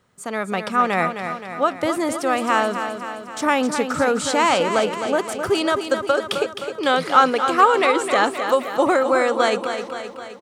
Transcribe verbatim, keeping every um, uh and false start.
Center of my counter. What business do I have trying to crochet? Like, let's clean up the book nook on the counter stuff before we're like